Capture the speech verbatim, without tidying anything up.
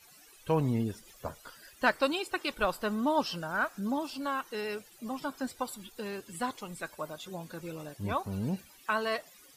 to nie jest tak. Tak, to nie jest takie proste. Można, można, y, można w ten sposób y, zacząć zakładać łąkę wieloletnią, mhm. ale